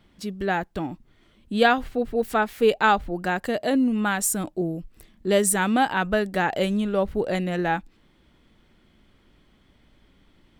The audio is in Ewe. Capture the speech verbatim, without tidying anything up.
dzi blaetɔ̃. Yaƒoƒo fafɛ aƒo gake enu masẽ o. Le zã me abe ga enyi lɔƒo ene la,